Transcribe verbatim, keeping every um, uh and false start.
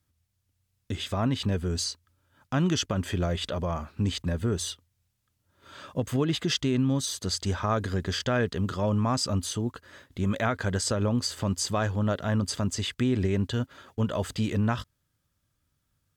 Ich war nicht nervös. Angespannt vielleicht, aber nicht nervös. Obwohl ich gestehen muss, dass die hagere Gestalt im grauen Maßanzug, die im Erker des Salons von zweihunderteinundzwanzig b lehnte und auf die in Nacht